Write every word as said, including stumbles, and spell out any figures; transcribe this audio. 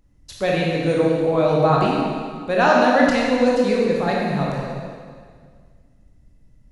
spreading the good old oil, Bobby, but I'll never tangle with you if I can help it.